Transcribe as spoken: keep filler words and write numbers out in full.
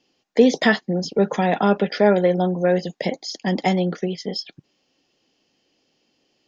These patterns require arbitrarily long rows of pits and "n" increases.